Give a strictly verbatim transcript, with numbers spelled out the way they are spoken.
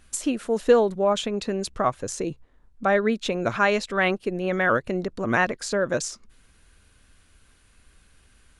He fulfilled Washington's prophecy by reaching the highest rank in the American diplomatic service.